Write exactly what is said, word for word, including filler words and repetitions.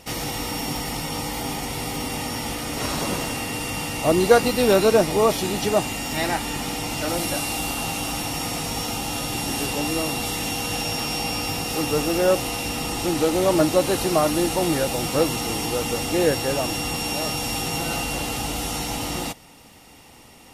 好，你家弟弟远着点，我使进去吧。来了，小龙的。这这这个，这这个要门到最起码你方面动车是不是？这这也这样。